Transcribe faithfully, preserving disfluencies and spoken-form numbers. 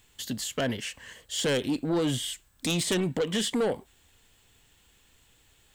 to Spanish, so it was decent, but just not